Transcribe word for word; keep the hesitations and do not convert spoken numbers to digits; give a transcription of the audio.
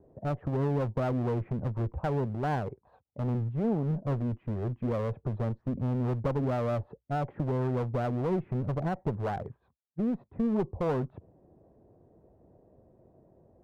the actuarial valuation of retired lives. And in June of each year, G R S presents the annual W R S actuarial valuation of active lives. These two reports